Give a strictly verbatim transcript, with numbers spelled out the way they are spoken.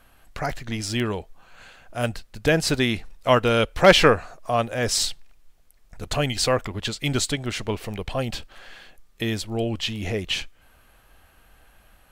practically zero. And the density, or the pressure on S, the tiny circle, which is indistinguishable from the point, is rho G H.